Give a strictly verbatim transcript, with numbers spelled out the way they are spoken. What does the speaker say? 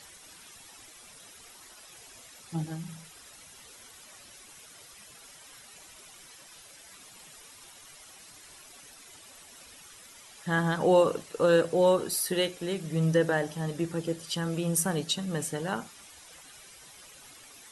Hı hı. Hı hı. O, e, o sürekli günde belki hani bir paket içen bir insan için mesela